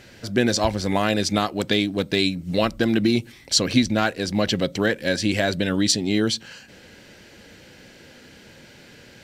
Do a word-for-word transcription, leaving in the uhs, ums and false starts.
Bennett's offensive line is not what they what they want them to be, so he's not as much of a threat as he has been in recent years.